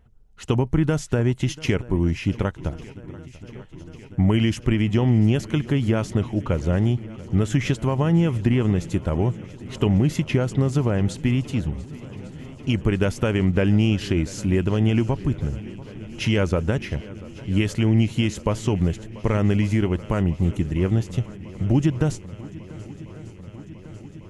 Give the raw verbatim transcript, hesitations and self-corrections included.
чтобы предоставить исчерпывающий трактат. Мы лишь приведем несколько ясных указаний на существование в древности того, что мы сейчас называем спиритизмом, и предоставим дальнейшие исследования любопытным, чья задача, если у них есть способность проанализировать памятники древности, будет достаточно.